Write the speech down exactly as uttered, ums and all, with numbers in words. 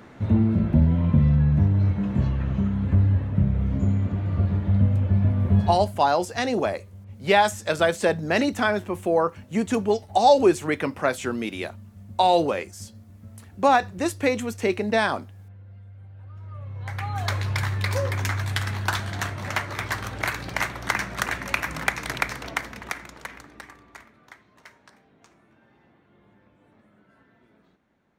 All files anyway. Yes, as I've said many times before, YouTube will always recompress your media. Always. But this page was taken down.